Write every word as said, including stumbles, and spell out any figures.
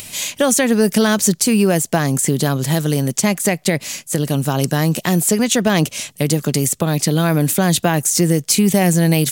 It all started with the collapse of two U S banks who dabbled heavily in the tech sector, Silicon Valley Bank and Signature Bank. Their difficulties sparked alarm and flashbacks to the two thousand eight